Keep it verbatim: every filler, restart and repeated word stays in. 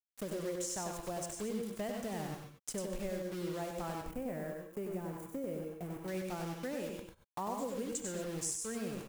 For the rich southwest wind fed them, till pear grew ripe on pear, fig on fig, and grape on grape, all the winter and the spring.